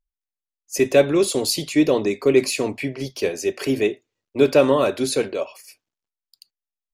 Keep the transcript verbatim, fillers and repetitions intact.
Ses tableaux sont situés dans des collections publiques et privées, notamment à Düsseldorf.